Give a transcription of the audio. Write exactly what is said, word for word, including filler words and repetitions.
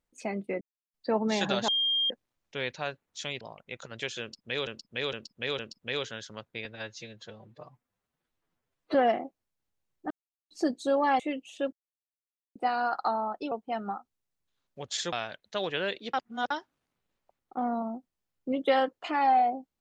钱决定，最后面也很少。对，他生意好，也可能就是没有人没有人没有人没有人什么可以跟他竞争吧。对，那除此之外去吃一家呃一肉片吗？我吃过，但我觉得一般般。嗯，你就觉得太